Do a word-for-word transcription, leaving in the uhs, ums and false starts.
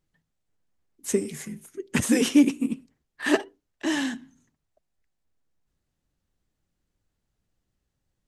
Sí, sí, sí. Sí.